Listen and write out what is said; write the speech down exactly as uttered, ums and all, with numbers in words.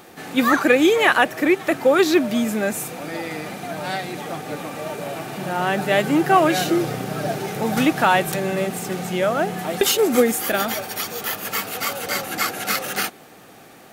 И в Украине открыть такой же бизнес. Да, дяденька очень увлекательный все делает. Очень быстро.